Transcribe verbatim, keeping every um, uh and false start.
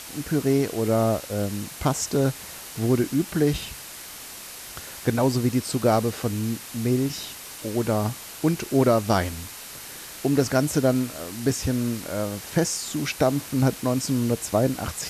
Püree oder ähm, Paste wurde üblich. Genauso wie die Zugabe von Milch oder und oder Wein. Um das Ganze dann ein bisschen äh, festzustampfen, hat neunzehnhundertzweiundachtzig